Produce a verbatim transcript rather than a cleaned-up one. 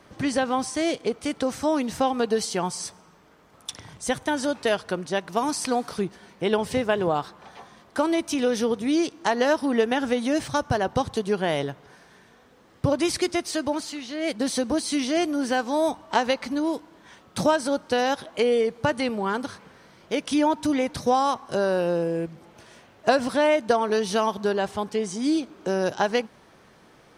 plus avancée était au fond une forme de science. Certains auteurs, comme Jack Vance, l'ont cru et l'ont fait valoir. Qu'en est-il aujourd'hui, à l'heure où le merveilleux frappe à la porte du réel ? Pour discuter de ce bon sujet, de ce beau sujet, nous avons avec nous trois auteurs, et pas des moindres, et qui ont tous les trois euh, œuvré dans le genre de la fantaisie, euh, avec